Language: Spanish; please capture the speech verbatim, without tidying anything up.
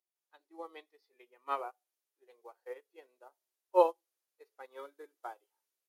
Antiguamente se le llamaba lenguaje de tienda o español del paria.